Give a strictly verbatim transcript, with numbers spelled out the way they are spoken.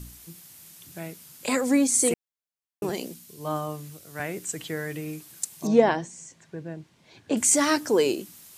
Right. Every single feeling. Love, right? Security. Yes. It's within. Exactly.